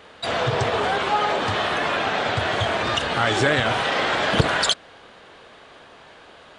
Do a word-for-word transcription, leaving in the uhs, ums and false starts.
Isaiah.